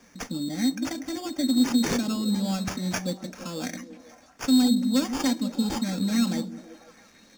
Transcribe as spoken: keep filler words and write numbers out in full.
between that, because I kind of want there to be some subtle nuances with the color. So my brush application right now, my